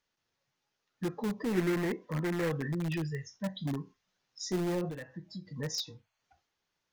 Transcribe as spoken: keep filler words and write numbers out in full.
Le comté est nommé en l'honneur de Louis-Joseph Papineau, seigneur de la Petite-Nation.